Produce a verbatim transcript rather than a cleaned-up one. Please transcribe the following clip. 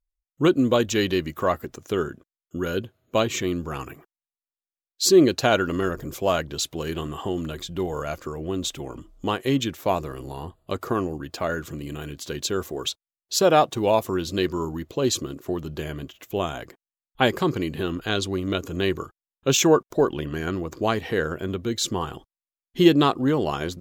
Written by J. Davy Crockett the third. Read by Shane Browning. Seeing a tattered American flag displayed on the home next door after a windstorm, my aged father-in-law, a colonel retired from the United States Air Force, set out to offer his neighbor a replacement for the damaged flag. I accompanied him as we met the neighbor, a short, portly man with white hair and a big smile. He had not realized